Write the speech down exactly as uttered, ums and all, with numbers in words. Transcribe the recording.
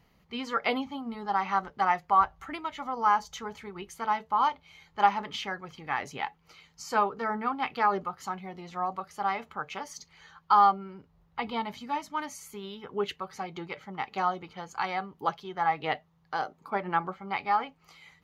These are anything new that I have that I've bought pretty much over the last two or three weeks that I've bought that I haven't shared with you guys yet. So there are no NetGalley books on here. These are all books that I have purchased. Um, again, if you guys want to see which books I do get from NetGalley, because I am lucky that I get uh, quite a number from NetGalley,